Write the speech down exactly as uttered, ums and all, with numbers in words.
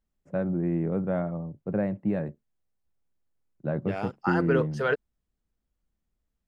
pasar de otra, otras entidades. La cosa es Ya. Ah, pero que, se parece.